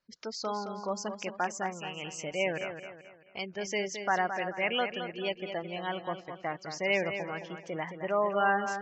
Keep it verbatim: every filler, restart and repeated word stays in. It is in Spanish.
Estos son cosas que pasan en el cerebro. Entonces, para perderlo tendría que también algo afectar tu cerebro, como dijiste, las drogas,